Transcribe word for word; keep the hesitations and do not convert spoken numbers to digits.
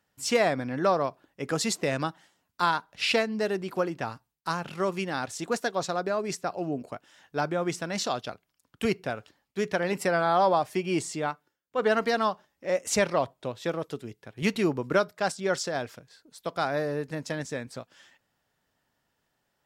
insieme nel loro ecosistema a scendere di qualità, a rovinarsi. Questa cosa l'abbiamo vista ovunque, l'abbiamo vista nei social. Twitter, Twitter all'inizio era una roba fighissima, poi piano piano eh, si è rotto, si è rotto Twitter. YouTube, broadcast yourself, sto ca- eh, cioè nel senso,